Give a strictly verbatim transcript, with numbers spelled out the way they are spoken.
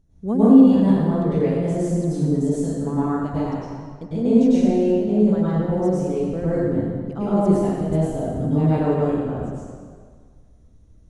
One week I'm wondering as a citizen remark that in any trade, any of my boys, Dave Bergman, he always got the best of them, no matter what it was.